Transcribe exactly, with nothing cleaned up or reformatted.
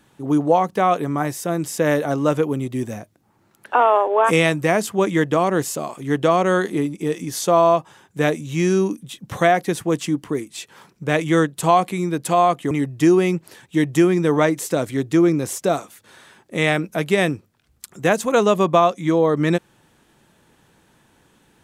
We walked out, and my son said, "I love it when you do that." Oh, wow. And that's what your daughter saw. Your daughter you saw that you practice what you preach, that you're talking the talk, you're, you're doing you're doing the right stuff, you're doing the stuff. And again, that's what I love about your ministry.